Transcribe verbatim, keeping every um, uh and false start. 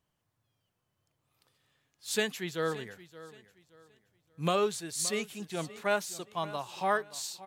Centuries earlier, Moses, seeking to impress upon the hearts